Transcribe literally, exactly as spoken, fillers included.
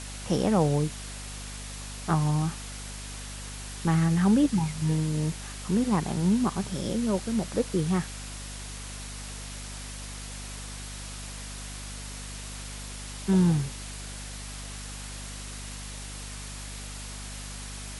Thẻ rồi. Ờ. Mà hông biết là, ừm, hổng biết là bạn muốn bỏ thẻ vô cái mục đích gì ha? Ừm.